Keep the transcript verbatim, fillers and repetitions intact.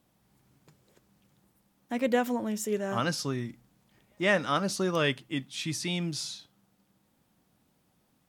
I could definitely see that. Honestly, yeah, and honestly, like, it, she seems...